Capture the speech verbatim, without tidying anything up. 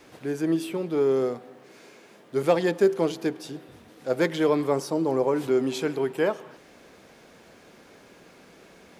Les émissions de, de variété de quand j'étais petit, avec Jérôme Vincent dans le rôle de Michel Drucker.